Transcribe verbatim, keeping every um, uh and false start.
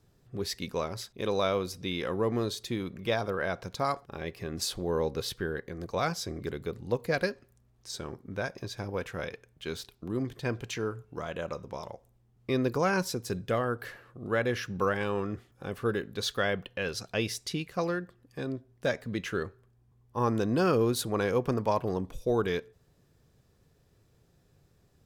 whiskey glass. It allows the aromas to gather at the top. I can swirl the spirit in the glass and get a good look at it. So that is how I try it. Just room temperature right out of the bottle. In the glass, it's a dark reddish brown. I've heard it described as iced tea colored, and that could be true. On the nose, when I opened the bottle and poured it,